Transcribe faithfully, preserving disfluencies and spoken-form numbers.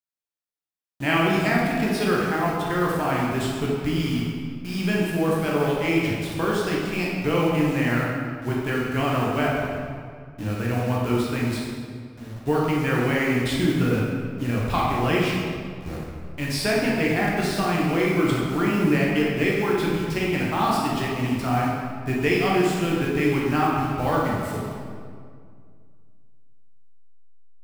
Now, we have to consider how terrifying this could be, even for federal agents. First, they can't go in there with their gun or weapon. You know, they don't want those things working their way into the, you know, population. And second, they have to sign waivers agreeing that if they were to be taken hostage at any time, that they understood that they would not be bargained for.